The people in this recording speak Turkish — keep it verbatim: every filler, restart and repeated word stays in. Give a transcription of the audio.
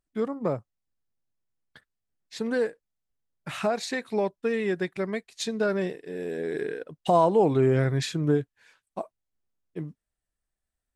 diyorum da. Şimdi her şey cloud'da yedeklemek için de hani e, pahalı oluyor yani. Şimdi a-